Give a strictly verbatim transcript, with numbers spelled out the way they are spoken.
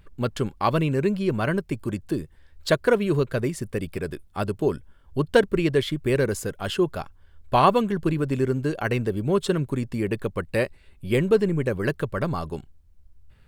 மற்றும் அவனை நெருங்கிய மரணத்தைக் குறித்து சக்ரவ்யூஹ கதை சித்தரிக்கிறது, அதுபோல் உத்தர்பிரியதஷி பேரரசர் அசோகா பாவங்கள் புரிவதிலிருந்து அடைந்த விமோசனம் குறித்து எடுக்கப்பட்ட எண்பது நிமிட விளக்கப்படமாகும்.